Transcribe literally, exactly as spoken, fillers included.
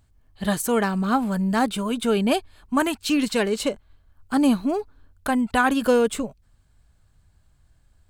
રસોડામાં વંદા જોઈ જોઈને મને ચીડ ચડે છે અને હું કંટાળી ગયો છું.